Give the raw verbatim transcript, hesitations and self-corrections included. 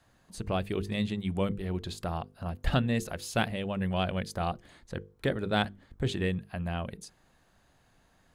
supply fuel to the engine, you won't be able to start. And I've done this. I've sat here wondering why it won't start. So get rid of that, push it in, and now it's